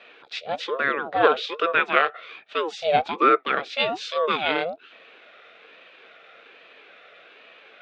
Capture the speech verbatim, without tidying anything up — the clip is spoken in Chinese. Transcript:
是请到鲁哥老师跟大家分析这个表现型的人。